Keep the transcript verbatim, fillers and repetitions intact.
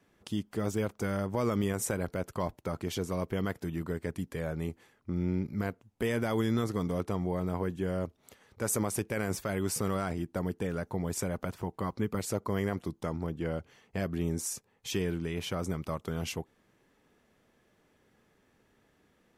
kik azért valamilyen szerepet kaptak, és ez alapján meg tudjuk őket ítélni. Mert például én azt gondoltam volna, hogy teszem azt, hogy Terence Fergusonról elhittem, hogy tényleg komoly szerepet fog kapni, persze akkor még nem tudtam, hogy Ebrins sérülése az nem tart olyan sok.